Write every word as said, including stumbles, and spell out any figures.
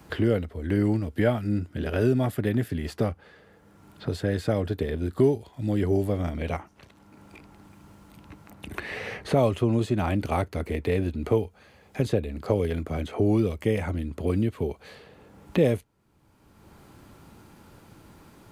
Kløerne på løven og bjørnen ville redde mig for denne filister. Så sagde Saul til David, gå, og må Jehova være med dig. Saul tog nu sin egen dragt og gav David den på. Han satte en kobberhjelm på hans hoved og gav ham en brynje på. Derefter